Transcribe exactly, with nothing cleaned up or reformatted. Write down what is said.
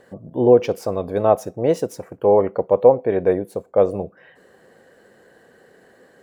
лочатся на двенадцать месяцев и только потом передаются в казну.